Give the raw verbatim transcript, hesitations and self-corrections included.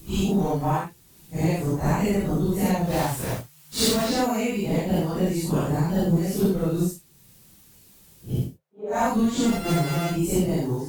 i uomo per fruttare le produzioni a gas. Și făceau evident în modă discordantă unul produs. Erau duși în ediție de lux,